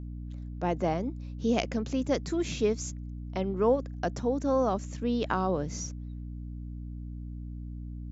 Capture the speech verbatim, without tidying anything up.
By then, he had completed two shifts and rowed a total of three hours.